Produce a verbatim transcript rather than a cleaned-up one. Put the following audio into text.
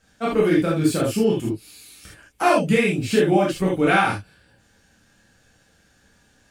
Aproveitando esse assunto, alguém chegou a te procurar